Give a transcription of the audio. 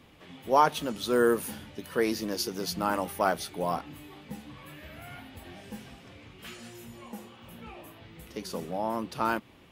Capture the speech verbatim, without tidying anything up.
Watch and observe the craziness of this nine oh five squat. Takes a long time.